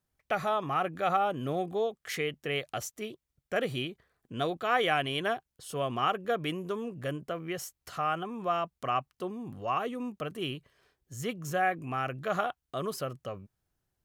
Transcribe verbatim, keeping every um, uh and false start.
ष्टः मार्गः नो-गो क्षेत्रे अस्ति तर्हि नौकायानेन स्वमार्गबिन्दुं गन्तव्यस्थानं वा प्राप्तुं वायुं प्रति ज़िग्ज़्याग् मार्गः अनुसर्तव्यः।